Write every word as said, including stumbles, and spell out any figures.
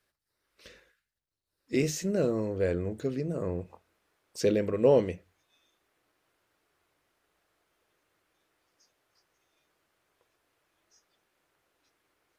Esse não, velho, nunca vi não. Você lembra o nome?